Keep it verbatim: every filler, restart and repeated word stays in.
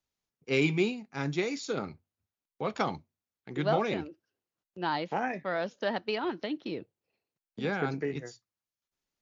Amy and Jason. Welcome and good Welcome. morning. Nice Hi. for us to be on. Thank you. Yeah, it's and it's